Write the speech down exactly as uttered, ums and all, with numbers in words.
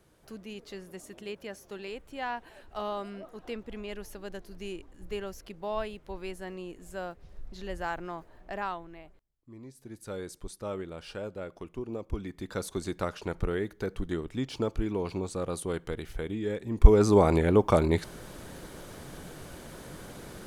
tudi čez desetletja, stoletja, um, v tem primeru seveda tudi delavski boji povezani z železarno Ravne. Ministrica je izpostavila še, da je kulturna politika skozi takšne projekte tudi odlična priložnost za razvoj periferije in povezovanje lokalnih